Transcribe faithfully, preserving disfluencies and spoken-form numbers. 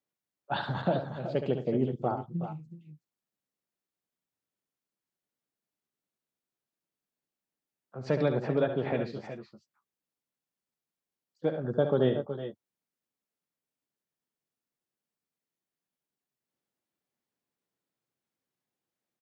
شكلك كبير بقى. شكلك بتحب الاكل الحرش. بتاكل ايه؟